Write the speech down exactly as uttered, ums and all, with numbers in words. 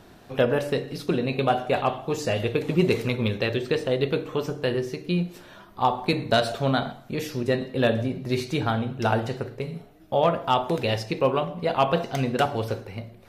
Tablets है, इसको लेने के बाद क्या आपको साइड इफेक्ट भी देखने को मिलता है। तो इसका साइड इफेक्ट हो सकता है जैसे कि आपके दस्त होना, या सूजन, एलर्जी, दृष्टि हानि, लाल चकत्ते, और आपको गैस की प्रॉब्लम या अपच अनिद्रा हो सकते हैं।